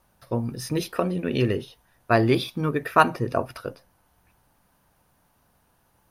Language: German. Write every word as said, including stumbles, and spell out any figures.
Spektrum ist nicht kontinuierlich, weil Licht nur gequantelt auftritt.